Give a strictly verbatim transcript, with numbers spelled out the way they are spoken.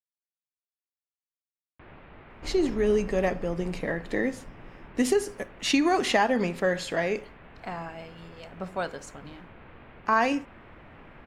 She's really good at building characters. This is, she wrote Shatter Me first, right? Uh, yeah, before this one, yeah. I